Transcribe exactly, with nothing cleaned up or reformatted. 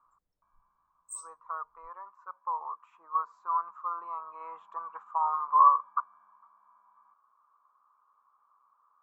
With her parents' support, she was soon fully engaged in reform work.